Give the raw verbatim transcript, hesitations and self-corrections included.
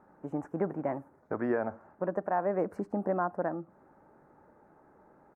Jižinský, dobrý den. Dobrý den. Budete právě vy příštím primátorem?